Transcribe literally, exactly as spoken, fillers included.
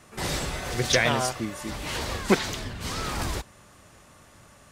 Vagina uh. squeezy.